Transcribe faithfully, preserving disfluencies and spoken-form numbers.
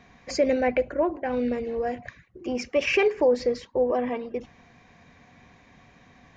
In the cinematic rope-down maneuver, the special forces overrun the